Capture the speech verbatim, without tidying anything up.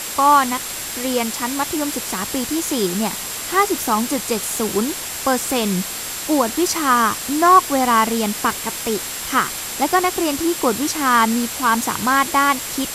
ก็นักเรียนชั้นมัธยมศึกษาปีที่สี่เนี่ย ห้าสิบสองจุดเจ็ดศูนย์เปอร์เซ็นต์ กวดวิชานอกเวลาเรียนปกติค่ะและก็นักเรียนที่กวดวิชามีความสามารถด้านคิด